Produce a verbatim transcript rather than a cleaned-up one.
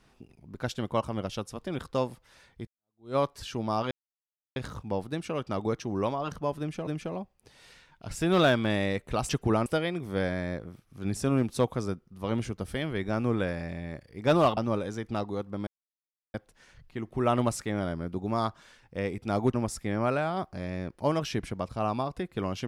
ביקשתי מכל אחד מראשי הצוותים לכתוב התנהגויות שהוא מעריך בעובדים שלו, התנהגויות שהוא לא מעריך בעובדים שלו. עשינו להם קלאס שכולן סטרינג, וניסינו למצוא כזה דברים משותפים, והגענו ל... הגענו להרבנו על איזה התנהגויות באמת, כאילו כולנו מסכימים עליהם. לדוגמה, התנהגות לא מסכימים עליה, ownership שבהתחלה אמרתי, כאילו אנשים